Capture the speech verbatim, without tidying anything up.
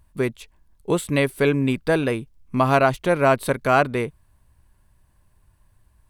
ਵਿੱਚ, ਉਸ ਨੇ ਫ਼ਿਲਮ ਨੀਤਲ ਲਈ ਮਹਾਰਾਸ਼ਟਰ ਰਾਜ ਸਰਕਾਰ ਦੇ